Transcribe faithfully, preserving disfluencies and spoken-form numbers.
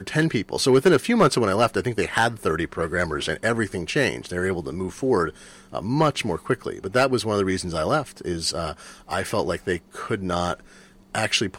ten people. So within a few months of when I left, I think they had thirty programmers, and everything changed. They were able to move forward uh, much more quickly. But that was one of the reasons I left, is uh, I felt like they could not actually